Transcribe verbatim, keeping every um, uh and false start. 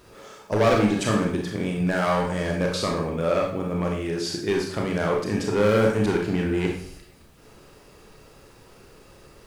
a lot of be determined between now and next summer when the when the money is is coming out into the into the community.